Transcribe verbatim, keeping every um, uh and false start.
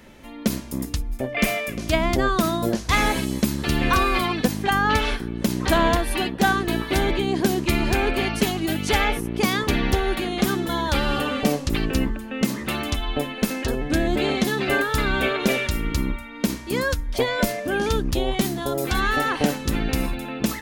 Get on up on the floor, 'cause we're gonna boogie, hoogie, hoogie till you just can't boogie no more. Boogie no more. You can't boogie no more.